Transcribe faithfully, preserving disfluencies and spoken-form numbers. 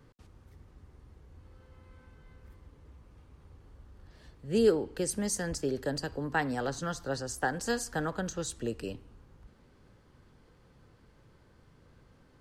Diu que és més senzill que ens acompanyi a les nostres estances que no que ens ho expliqui.